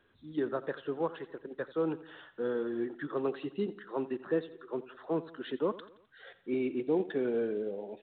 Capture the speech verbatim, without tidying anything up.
qui va percevoir chez certaines personnes euh, une plus grande anxiété, une plus grande détresse, une plus grande souffrance que chez d'autres. Et, et donc, euh,